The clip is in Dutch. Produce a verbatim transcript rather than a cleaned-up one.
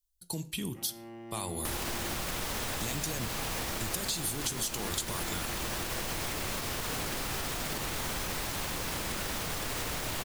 Compute Power. Lenklen, Hitachi Virtual Storage Partner.